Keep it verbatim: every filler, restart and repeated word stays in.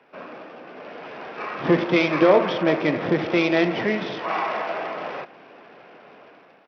fifteen dogs making fifteen entries.